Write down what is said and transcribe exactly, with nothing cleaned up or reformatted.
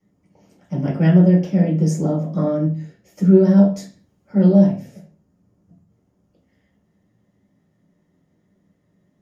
And my grandmother carried this love on throughout her life.